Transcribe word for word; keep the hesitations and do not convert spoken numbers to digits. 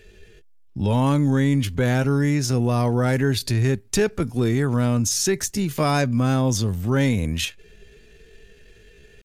Long-range batteries allow riders to hit typically around sixty-five miles of range.